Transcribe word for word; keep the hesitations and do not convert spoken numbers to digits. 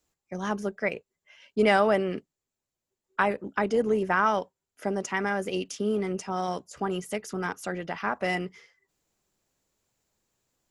your labs look great, you know, and I, I did leave out from the time I was eighteen until twenty-six when that started to happen.